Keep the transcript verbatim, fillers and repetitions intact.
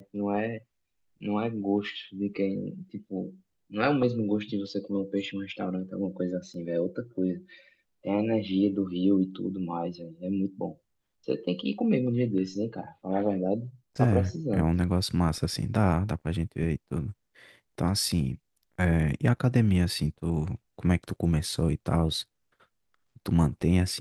Não é, não é gosto de quem, tipo, não é o mesmo gosto de você comer um peixe em um restaurante, alguma coisa assim, velho. É outra coisa. Tem a energia do rio e tudo mais, velho. É muito bom. Você tem que ir comigo um dia desses, hein, cara? Falar a verdade, tá É, é precisando. um negócio massa, assim, dá, dá pra gente ver e tudo. Então, assim, é, e a academia, assim, tu, como é que tu começou e tal? Tu mantém, assim,